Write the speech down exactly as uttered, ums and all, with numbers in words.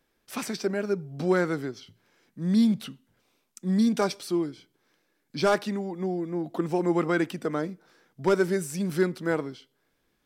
Faço esta merda bué de vezes. Minto. Minto às pessoas. Já aqui no, no, no... Quando vou ao meu barbeiro aqui também, bué de vezes invento merdas.